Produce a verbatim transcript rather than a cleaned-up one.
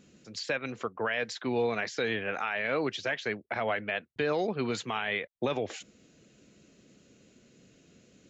seven for grad school, and I studied at I O, which is actually how I met Bill, who was my level